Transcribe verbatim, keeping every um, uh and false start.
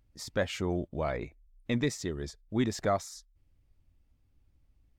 special way. In this series, we discuss